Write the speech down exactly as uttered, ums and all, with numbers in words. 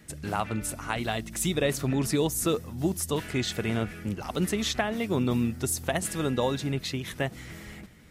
Lebenshighlight gewesen. Wir haben es von Mursi Ossen. Woodstock ist für ihn eine Lebensausstellung und um das Festival und all seine Geschichten